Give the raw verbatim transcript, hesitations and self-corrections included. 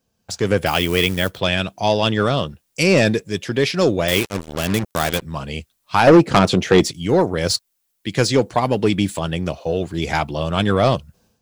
of evaluating their plan all on your own. And the traditional way of lending private money highly concentrates your risk because you'll probably be funding the whole rehab loan on your own.